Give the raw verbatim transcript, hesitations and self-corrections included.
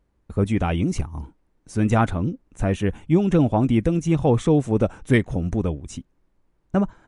和巨大影响，孙嘉诚才是雍正皇帝登基后收服的最恐怖的武器。那么